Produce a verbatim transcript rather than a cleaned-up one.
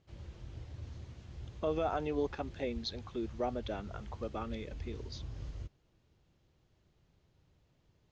Other annual campaigns include Ramadan and Qurbani appeals.